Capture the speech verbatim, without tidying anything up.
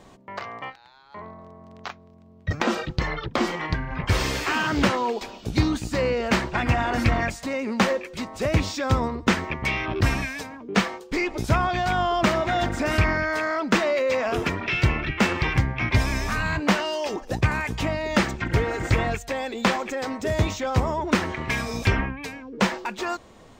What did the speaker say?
I know you said I got a nasty reputation. People talking all over town, yeah. I know that I can't resist any of your temptation. I just